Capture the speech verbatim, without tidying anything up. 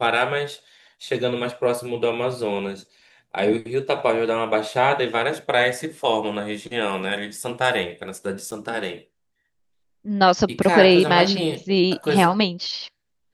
Pará, mas chegando mais próximo do Amazonas. Aí o rio Tapajós dá uma baixada e várias praias se formam na região, né? Ali de Santarém, que é na cidade de Santarém. Nossa, eu E, cara, a procurei coisa mais imagens linda, a e coisa, realmente.